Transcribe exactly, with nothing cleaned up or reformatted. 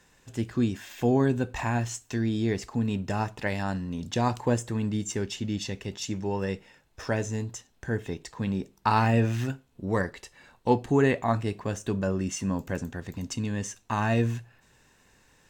Di qui, for the past three years, quindi da tre anni. Già questo indizio ci dice che ci vuole present perfect, quindi I've worked. Oppure anche questo bellissimo present perfect continuous, I've